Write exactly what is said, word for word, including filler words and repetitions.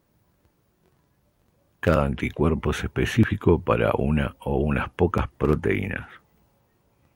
Cada anticuerpo es específico para una o unas pocas proteínas.